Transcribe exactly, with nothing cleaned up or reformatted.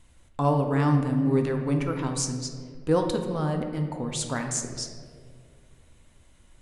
All around them were their winter houses, built of mud and coarse grasses.